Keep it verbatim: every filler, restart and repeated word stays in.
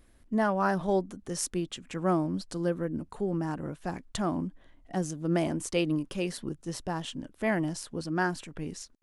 Now I hold that this speech of Jerome's, delivered in a cool matter-of-fact tone, as of a man stating a case with dispassionate fairness, was a masterpiece.